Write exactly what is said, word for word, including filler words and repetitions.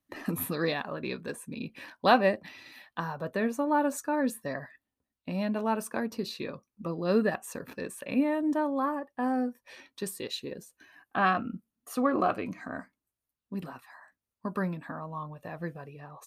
That's the reality of this knee. Love it, uh, but there's a lot of scars there and a lot of scar tissue below that surface and a lot of just issues. Um, so we're loving her. We love her. We're bringing her along with everybody else.